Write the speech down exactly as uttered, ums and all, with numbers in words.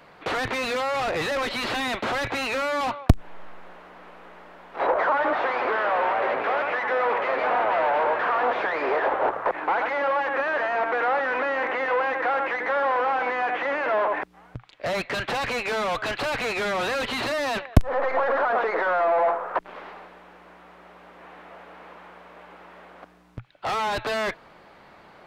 Preppy girl? Is that what you're saying? Preppy girl? Country girl, like country girls getting all country. I can't let that happen. Iron Man can't let country girl run that channel. Hey, Kentucky girl, Kentucky girl, is that what you said? Stick with country girl. All right, there.